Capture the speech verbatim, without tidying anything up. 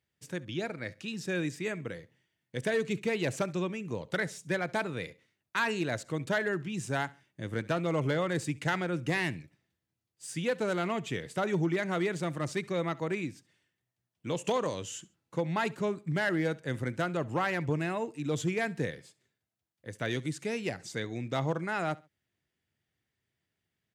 Este viernes quince de diciembre, Estadio Quisqueya, Santo Domingo, tres de la tarde. Águilas con Tyler Biza enfrentando a los Leones y Cameron Gann. siete de la noche, Estadio Julián Javier, San Francisco de Macorís. Los Toros con Michael Marriott enfrentando a Brian Bonnell y los Gigantes. Estadio Quisqueya, segunda jornada.